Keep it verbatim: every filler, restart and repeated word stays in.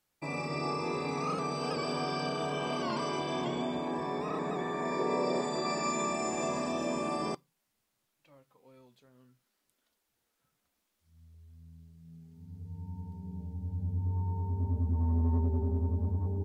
Dark oil drone.